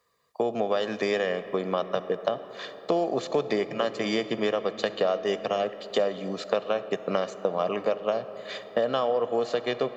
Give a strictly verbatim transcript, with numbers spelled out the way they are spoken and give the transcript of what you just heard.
को मोबाइल दे रहे हैं कोई माता-पिता, तो उसको देखना चाहिए कि मेरा बच्चा क्या देख रहा है, क्या यूज़ कर रहा है, कितना इस्तेमाल कर रहा है, है ना? और हो सके तो